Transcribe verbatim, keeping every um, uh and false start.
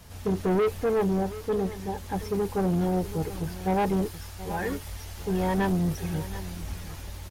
El proyecto en realidad conexa ha sido coordinado por Gustavo Ariel Schwartz y Ana Montserrat.